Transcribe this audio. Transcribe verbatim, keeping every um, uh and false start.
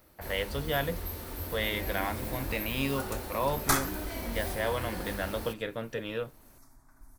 redes sociales, pues graban su contenido pues propio, ya sea, bueno, brindando cualquier contenido